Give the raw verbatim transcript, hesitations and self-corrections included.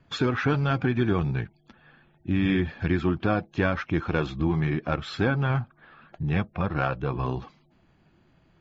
совершенно определенный, и результат тяжких раздумий Арсена не порадовал.